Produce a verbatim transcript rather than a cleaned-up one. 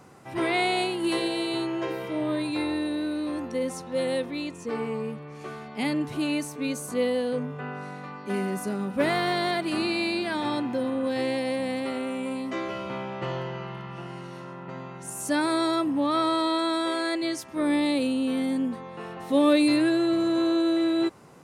praying for you this very day, and peace be still is already on the way. Someone is praying for you.